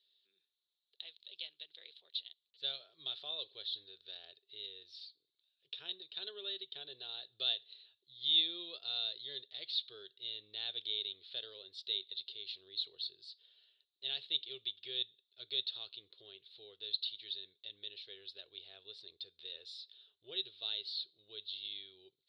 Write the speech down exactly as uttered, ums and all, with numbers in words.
I've, again, been very fortunate. So my follow-up question to that is kind of kind of related, kind of not, but you, uh, you're an expert in navigating federal and state education resources. And I think it would be good a good talking point for those teachers and administrators that we have listening to this. What advice would you